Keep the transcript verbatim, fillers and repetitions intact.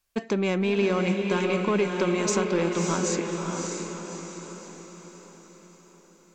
Työttömiä miljoonittain ja kodittomia satoja tuhansia.